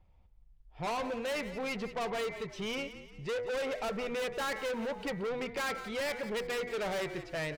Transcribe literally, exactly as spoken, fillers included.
हम नहीं बुझि पबैत छी जे ओहि अभिनेता के मुख्य भूमिका किएक भेटैत रहैत छनि।